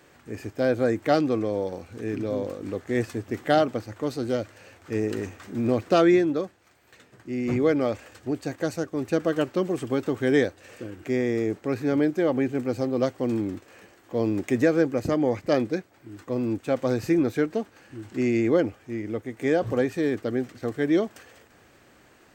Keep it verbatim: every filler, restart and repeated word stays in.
eh, se está erradicando lo, eh, lo, lo que es este, carpa, esas cosas ya eh, no está habiendo. Y bueno, muchas casas con chapa cartón, por supuesto agujerea, claro. que próximamente vamos a ir reemplazándolas con, con que ya reemplazamos bastante, mm. con chapas de signo, ¿cierto? Mm. Y bueno, y lo que queda por ahí se, también se agujereó.